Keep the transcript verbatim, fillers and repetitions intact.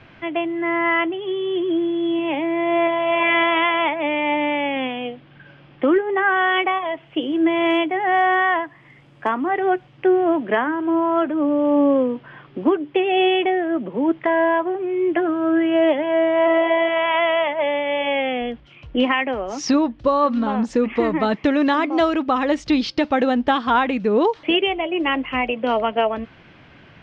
ತುಳುನಾಡ ಸೀಮೆಡ ಕಮರೊಟ್ಟು ಗ್ರಾಮೋಡು ಗುಡ್ಡೇಡು ಭೂತ ಉಂಡು. ಈ ಹಾಡು ಸೂಪರ್ ಮ್ಯಾಮ್, ಸೂಪರ್. ತುಳುನಾಡಿನವರು ಬಹಳಷ್ಟು ಇಷ್ಟಪಡುವಂತ ಹಾಡಿದು. ಸೀರಿಯಲ್ ಅಲ್ಲಿ ನಾನು ಹಾಡಿದ್ದು ಅವಾಗ ಒಂದು